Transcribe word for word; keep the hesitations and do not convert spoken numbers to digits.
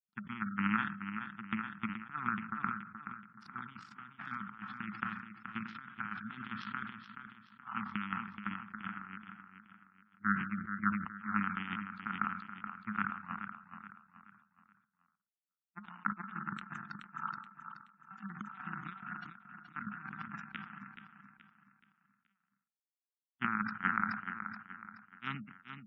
And, and